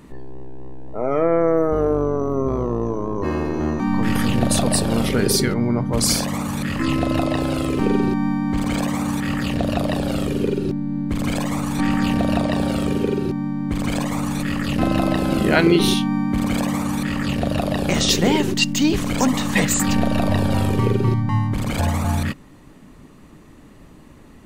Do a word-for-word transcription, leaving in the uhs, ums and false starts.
Äh, komm, wir versuchen es trotzdem mal. Vielleicht ist hier irgendwo noch was. Ja, nicht. Er schläft tief und fest.